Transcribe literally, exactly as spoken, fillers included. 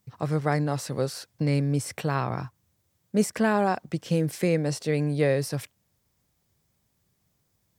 of a rhinoceros named Miss Clara. Miss Clara became famous during years of